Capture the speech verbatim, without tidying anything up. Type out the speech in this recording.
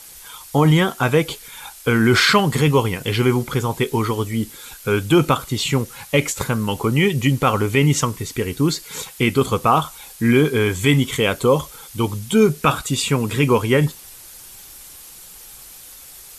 en lien avec euh, le chant grégorien. Et je vais vous présenter aujourd'hui euh, deux partitions extrêmement connues. D'une part, le Veni Sancte Spiritus et d'autre part, le euh, Veni Creator. Donc deux partitions grégoriennes